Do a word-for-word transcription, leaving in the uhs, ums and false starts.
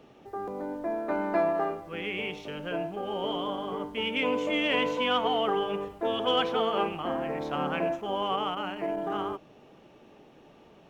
为什么冰雪消融，歌声满山传呀？